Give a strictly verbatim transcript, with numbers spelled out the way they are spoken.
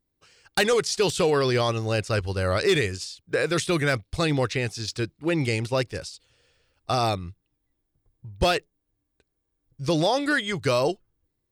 I know it's still so early on in the Lance Leipold era. It is. They're still going to have plenty more chances to win games like this. Um, but the longer you go,